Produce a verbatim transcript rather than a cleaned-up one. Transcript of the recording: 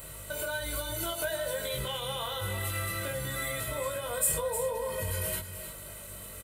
Traigan una